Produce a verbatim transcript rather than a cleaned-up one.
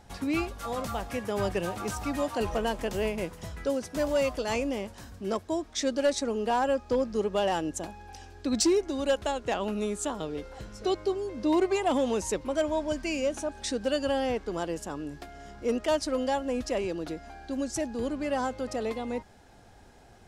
पृथ्वी और बाकी नवग्रह इसकी वो कल्पना कर रहे हैं, तो उसमें वो एक लाइन है, नको क्षुद्र शृंगार तो दुर्बळांचा, तुझी दूरता त्याहूनी सावे, तो तुम दूर भी रहो मुझसे। मगर वो बोलती ये सब क्षुद्र ग्रह है तुम्हारे सामने, इनका श्रृंगार नहीं चाहिए मुझे, तू मुझसे दूर भी रहा तो चलेगा, मैं